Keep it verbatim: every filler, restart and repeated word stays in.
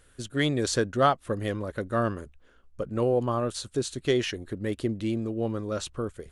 His greenness had dropped from him like a garment, but no amount of sophistication could make him deem the woman less perfect.